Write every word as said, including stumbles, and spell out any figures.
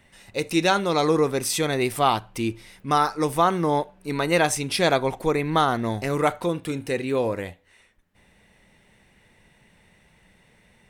e ti danno la loro versione dei fatti, ma lo fanno in maniera sincera, col cuore in mano. È un racconto interiore.